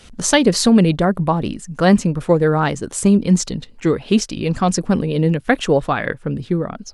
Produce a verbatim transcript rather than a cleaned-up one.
The sight of so many dark bodies glancing before their eyes at the same instant drew a hasty and consequently an ineffectual fire from the Hurons.